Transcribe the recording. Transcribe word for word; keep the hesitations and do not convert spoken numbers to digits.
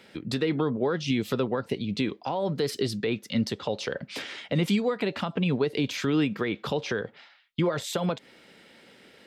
Do they reward you for the work that you do? All of this is baked into culture. And if you work at a company with a truly great culture, you are so much